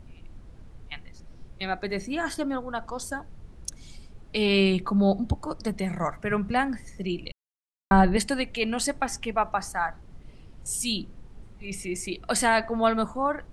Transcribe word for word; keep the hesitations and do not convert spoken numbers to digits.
¿entiendes? Me apetecía hacerme alguna cosa eh, como un poco de terror, pero en plan thriller. Ah, de esto de que no sepas qué va a pasar. Sí, sí, sí, sí. O sea, como a lo mejor